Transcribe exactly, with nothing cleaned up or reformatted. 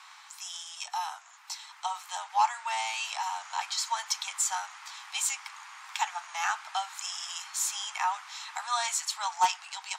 the um, of the waterway. Um, I just wanted to get some basic kind of a map of the scene out. I realize it's real light, but you'll be